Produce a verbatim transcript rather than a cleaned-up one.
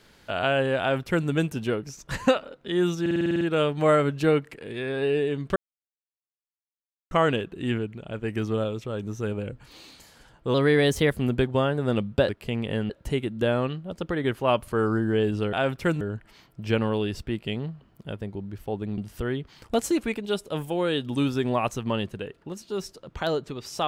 I I've turned them into jokes. He's, you know, more of a joke incarnate, even, I think is what I was trying to say there. A little re-raise here from the big blind, and then a bet the king and take it down. That's a pretty good flop for a re-raise. I've turned there, generally speaking. I think we'll be folding to three. Let's see if we can just avoid losing lots of money today. Let's just pilot to a solid